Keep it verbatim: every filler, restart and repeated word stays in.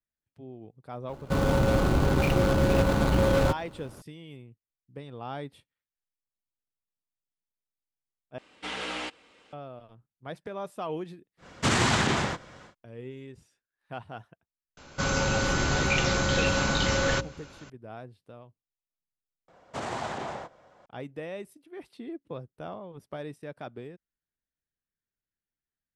Tipo, um casal com light assim, bem light. É, uh, mas pela saúde. É isso. Competitividade e tal. A ideia é se divertir, pô, tal, espairecer a cabeça.